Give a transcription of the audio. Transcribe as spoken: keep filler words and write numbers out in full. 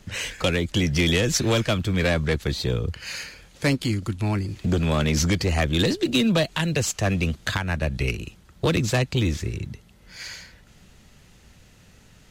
correctly, Julius. Welcome to Mirai Breakfast Show. Thank you. Good morning. Good morning. It's good to have you. Let's begin by understanding Canada Day. What exactly is it?